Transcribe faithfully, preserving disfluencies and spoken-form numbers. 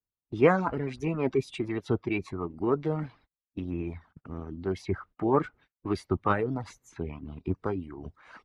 Я рождения тысяча девятьсот третьего года и э, до сих пор выступаю на сцене и пою.